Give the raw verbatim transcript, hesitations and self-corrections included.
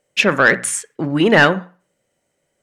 Introverts, we know.